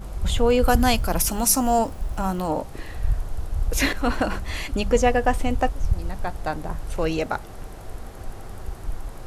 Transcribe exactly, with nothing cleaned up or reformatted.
お醤油がないからそもそもあの肉じゃがが選択肢になかったんだ、そういえば。